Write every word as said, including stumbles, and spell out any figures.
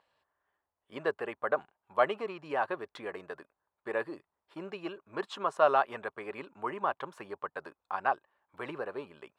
இந்த திரைப்படம் வணிக ரீதியாக வெற்றியடைந்தது. பிறகு ஹிந்தியில் மிர்ச் மசாலா என்ற பெயரில் மொழிமாற்றம் செய்யப்பட்டது, ஆனால் வெளிவரவே இல்லை.